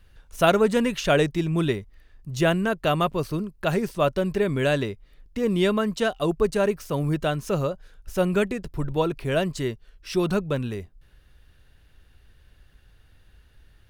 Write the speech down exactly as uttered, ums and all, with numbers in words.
सार्वजनिक शाळेतील मुले, ज्यांना कामापासून काही स्वातंत्र्य मिळाले, ते नियमांच्या औपचारिक संहितांसह संघटित फुटबॉल खेळांचे शोधक बनले.